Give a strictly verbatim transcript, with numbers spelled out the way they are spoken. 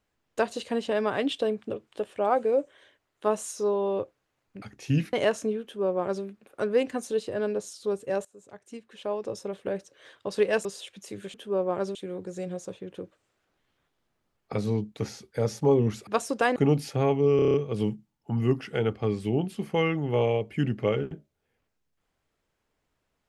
dachte ich, kann ich ja immer einsteigen mit 'ner der Frage, was so Aktiv? deine ersten YouTuber waren. Also, an wen kannst du dich erinnern, dass du als erstes aktiv geschaut hast oder vielleicht auch so die ersten spezifischen YouTuber waren, also die du gesehen hast auf YouTube? Also das erste Mal, wo ich es Was so dein genutzt habe, also um wirklich einer Person zu folgen, war PewDiePie.